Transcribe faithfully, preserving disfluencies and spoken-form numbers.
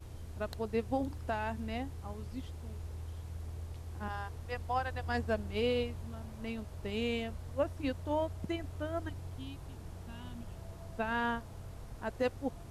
para poder voltar, né, aos estudos. A memória não é mais a mesma, nem o tempo. Assim, eu estou tentando aqui pensar, me esforçar, até porque